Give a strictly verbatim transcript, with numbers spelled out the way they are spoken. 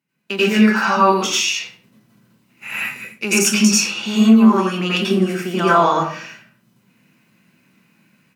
if your coach is continually making you feel